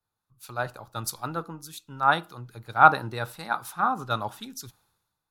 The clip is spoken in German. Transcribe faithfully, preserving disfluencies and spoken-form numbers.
vielleicht auch dann zu anderen Süchten neigt und äh, gerade in der Phase dann auch viel zu